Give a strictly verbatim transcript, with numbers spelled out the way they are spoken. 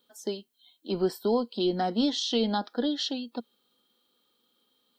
и высокие, нависшие над крышей тополи.